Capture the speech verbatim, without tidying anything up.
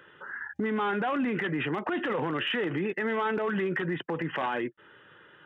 mi manda un link e dice: ma questo lo conoscevi? E mi manda un link di Spotify.